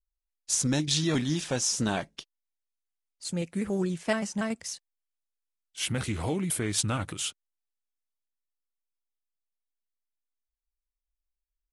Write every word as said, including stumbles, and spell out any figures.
Smeggy olifes snack. Smeggy olifes snacks. Smeggy olifes snacks.